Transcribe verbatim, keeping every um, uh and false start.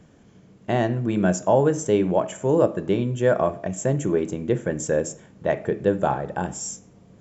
and we must always stay watchful of the danger of accentuating differences that could divide us